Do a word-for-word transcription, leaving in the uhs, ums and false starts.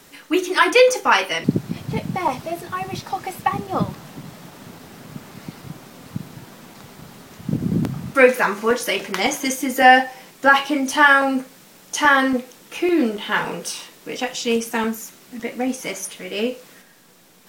We can identify them. Look there, there's an Irish Cocker Spaniel. For example, just open this. This is a Black and Tan, tan Coon Hound, which actually sounds a bit racist, really.